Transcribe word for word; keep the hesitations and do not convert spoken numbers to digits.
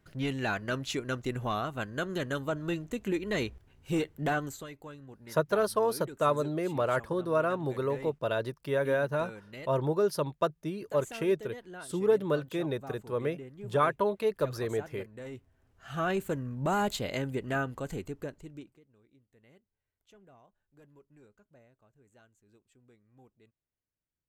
nhiên là năm triệu năm tiến hóa và năm nghìn năm văn minh tích lũy này hiện đang xoay quanh một सत्रह सौ सत्तावन में मराठों द्वारा मुगलों को पराजित किया गया था और मुगल संपत्ति और क्षेत्र सूरजमल के नेतृत्व में जाटों के कब्जे में थे। Hai phần ba trẻ em Việt Nam có thể tiếp cận thiết bị kết nối internet, trong đó gần một nửa các bé có thời gian sử dụng trung bình một đến